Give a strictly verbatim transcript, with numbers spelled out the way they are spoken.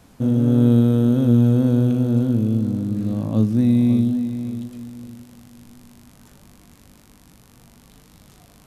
العظيم.